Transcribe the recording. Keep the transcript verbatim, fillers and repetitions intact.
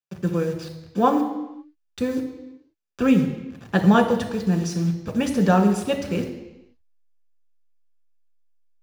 the words one, two, three, and Michael took his medicine, but Mister Darling slipped his